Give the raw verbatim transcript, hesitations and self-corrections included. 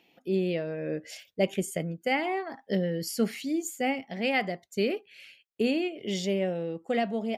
Et euh, la crise sanitaire, euh, Sophie s'est réadaptée et j'ai euh, collaboré